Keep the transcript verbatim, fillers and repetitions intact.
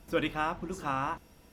สวัสดีครับคุณลูกค้า